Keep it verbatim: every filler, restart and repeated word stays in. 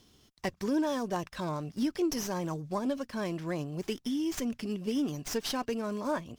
At Blue Nile dot com, you can design a one-of-a-kind ring with the ease and convenience of shopping online.